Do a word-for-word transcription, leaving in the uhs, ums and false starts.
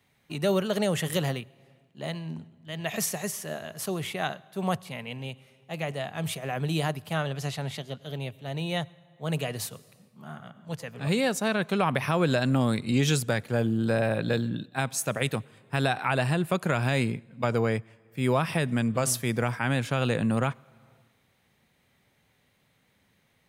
يدور الأغنية ويشغلها لي، لأن لأن أحس أحس أسوي أشياء تو ماتش، يعني إني أقعد أمشي على العملية هذه كاملة بس عشان أشغل أغنية فلانية وأنا قاعد أسوق، ما متعب. هي صايرة كله عم بيحاول لأنه يجذبك لل للأبس تبعيته. هلا على هالفكرة هاي باي ذا واي في واحد من بس فيد راح عمل شغلة إنه راح